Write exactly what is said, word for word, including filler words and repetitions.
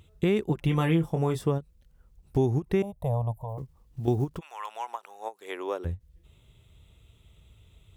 এই অতিমাৰীৰ সময়ছোৱাত বহুতেই তেওঁলোকৰ বহুতো মৰমৰ মানুহক হেৰুৱালে।